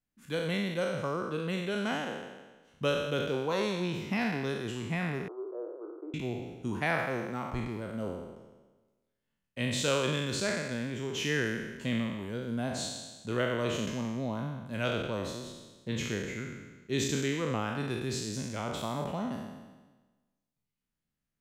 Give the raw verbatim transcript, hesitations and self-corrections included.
Doesn't mean it doesn't hurt, doesn't mean it doesn't matter. But, but the way we handle it is we handle it with people who have hope, not people who have no hope. And so, and then the second thing is what Sherry came up with, and that's the Revelation twenty-one and other places in Scripture, is to be reminded that this isn't God's final plan.